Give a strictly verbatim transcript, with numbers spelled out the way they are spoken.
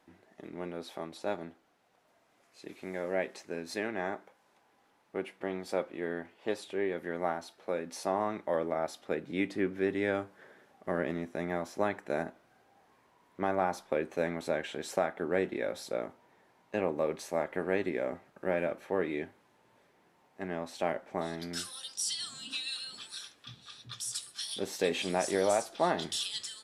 in Windows Phone seven. So you can go right to the Zune app, which brings up your history of your last played song or last played YouTube video or anything else like that. My last played thing was actually Slacker Radio, so it'll load Slacker Radio right up for you, and it'll start playing the station that you're last playing.